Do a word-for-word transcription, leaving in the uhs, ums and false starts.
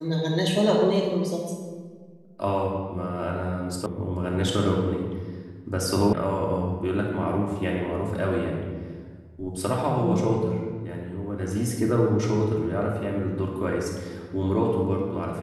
ما غناش ولا أغنية في المسلسل. اه، ما انا مستغرب هو ما غناش ولا اغنيه. بس هو اه اه بيقول لك معروف، يعني معروف قوي يعني. وبصراحه هو شاطر، يعني هو لذيذ كده وشاطر ويعرف يعمل الدور كويس. ومراته برضه على